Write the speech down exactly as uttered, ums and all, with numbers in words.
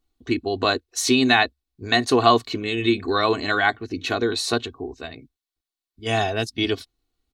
people, but seeing that mental health community grow and interact with each other is such a cool thing. Yeah, that's beautiful.